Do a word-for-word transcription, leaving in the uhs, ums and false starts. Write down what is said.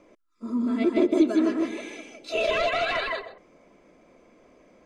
お前たちは嫌いだ。